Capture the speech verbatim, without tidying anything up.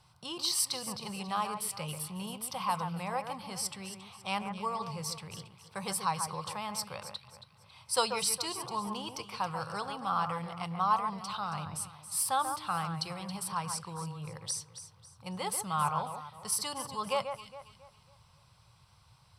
Each student in the United States needs to have American history and world history for his high school transcript. So your student will need to cover early modern and modern times sometime during his high school years. In this model, the student will get